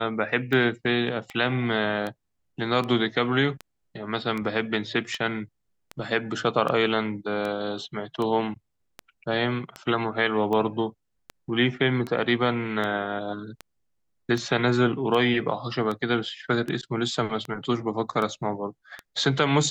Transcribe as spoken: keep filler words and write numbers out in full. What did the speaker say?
أنا بحب في أفلام آه، ليوناردو دي كابريو. يعني مثلا بحب انسبشن، بحب شاتر ايلاند، آه، سمعتهم. فاهم أفلامه حلوة برضه. وليه فيلم تقريبا آه، لسه نازل قريب أو حاجة شبه كده، بس مش فاكر اسمه، لسه ما سمعتوش، بفكر أسمعه برضه. بس أنت الممثل